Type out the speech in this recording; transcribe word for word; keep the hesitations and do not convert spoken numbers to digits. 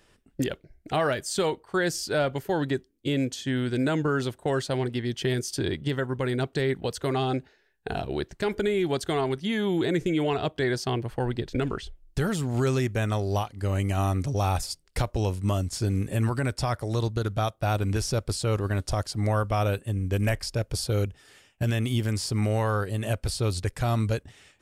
Yep. All right. So, Chris, uh, before we get into the numbers, of course, I want to give you a chance to give everybody an update. What's going on uh, with the company? What's going on with you? Anything you want to update us on before we get to numbers? There's really been a lot going on the last couple of months, and, and we're going to talk a little bit about that in this episode. We're going to talk some more about it in the next episode, and then even some more in episodes to come. But